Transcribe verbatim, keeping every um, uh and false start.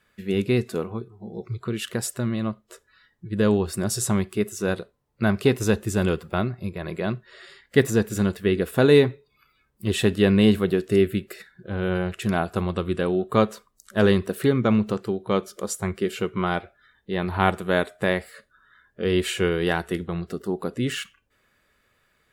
végétől, hogy, hogy mikor is kezdtem én ott videózni, azt hiszem, hogy kétezer, nem, kétezer-tizenötben, igen, igen, kétezer-tizenöt vége felé, és egy ilyen négy vagy öt évig ö, csináltam oda videókat, eleinte filmbemutatókat, aztán később már ilyen hardware, tech és ö, játékbemutatókat is.